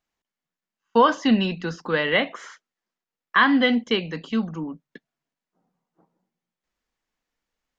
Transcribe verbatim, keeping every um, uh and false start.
First you need to square x, and then take the cube root.